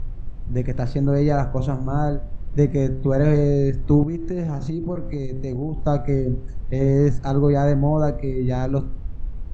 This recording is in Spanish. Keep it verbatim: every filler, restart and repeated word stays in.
de que está haciendo ella las cosas mal, de que tú eres, tú vistes así porque te gusta, que es algo ya de moda, que ya los